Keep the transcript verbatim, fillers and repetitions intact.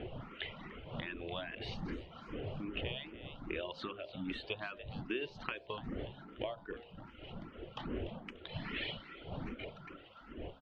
and west. Okay, they also have, used to have this type of marker.